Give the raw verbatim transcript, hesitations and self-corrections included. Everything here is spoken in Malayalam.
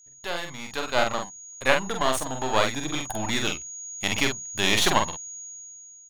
തെറ്റായ മീറ്റർ കാരണം രണ്ട് മാസം മുമ്പ് വൈദ്യുതി ബിൽ കൂടിയതിൽ എനിക്ക് ദേഷ്യം വന്നു.